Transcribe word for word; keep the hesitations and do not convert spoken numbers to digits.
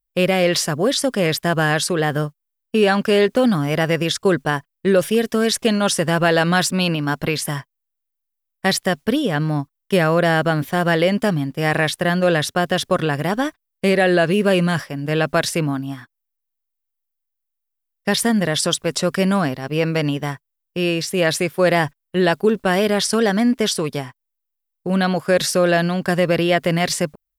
Era el sabueso que estaba a su lado. Y aunque el tono era de disculpa, lo cierto es que no se daba la más mínima prisa. Hasta Príamo, que ahora avanzaba lentamente arrastrando las patas por la grava, era la viva imagen de la parsimonia. Cassandra sospechó que no era bienvenida, y si así fuera, la culpa era solamente suya. Una mujer sola nunca debería tenerse